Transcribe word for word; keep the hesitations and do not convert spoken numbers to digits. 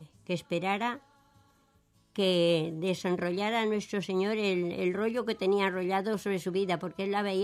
que esperara que desenrollara nuestro Señor el, el rollo que tenía enrollado sobre su vida, porque él la veía